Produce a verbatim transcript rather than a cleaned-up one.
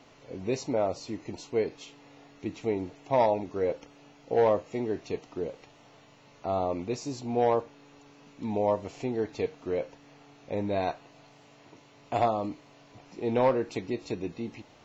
this mouse you can switch between palm grip or fingertip grip. Um, this is more more of a fingertip grip, in that um, in order to get to the D P